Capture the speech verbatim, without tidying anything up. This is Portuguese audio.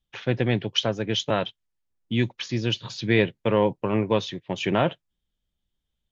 perfeitamente o que estás a gastar e o que precisas de receber para o, para o negócio funcionar.